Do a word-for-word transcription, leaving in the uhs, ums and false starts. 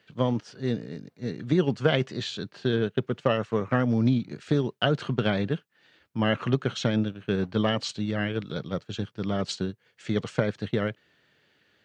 Want in, in, wereldwijd is het uh, repertoire voor harmonie veel uitgebreider. Maar gelukkig zijn er uh, de laatste jaren, laten we zeggen de laatste veertig, vijftig jaar...